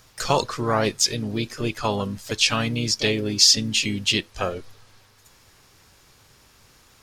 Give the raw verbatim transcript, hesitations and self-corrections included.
Kok writes in weekly column for Chinese daily Sinchu Jitpo.